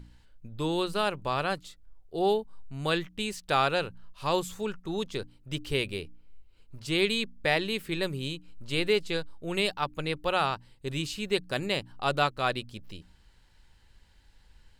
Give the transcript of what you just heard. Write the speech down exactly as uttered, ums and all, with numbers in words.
दो ज्हार बारां च, ओह् मल्टी-स्टारर हाउसफुल टू च दिक्खे गे, जेह्‌ड़ी पैह्‌ली फिल्म ही जेह्‌दे च उ'नें अपने भ्राऽ रिशी दे कन्नै अदाकारी कीती।